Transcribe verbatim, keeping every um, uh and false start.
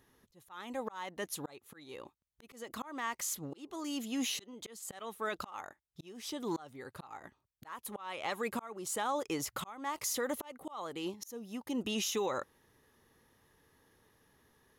to find a ride that's right for you. Because at CarMax, we believe you shouldn't just settle for a car. You should love your car. That's why every car we sell is CarMax certified quality, so you can be sure